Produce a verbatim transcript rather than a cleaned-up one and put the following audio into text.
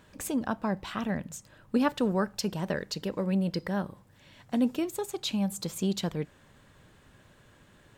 mixing up our patterns. We have to work together to get where we need to go. And it gives us a chance to see each other.